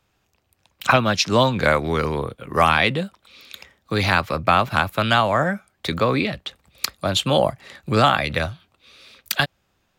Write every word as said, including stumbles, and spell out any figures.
how much longer we'll ride. We have about half an hour to go yet. Once more, glide.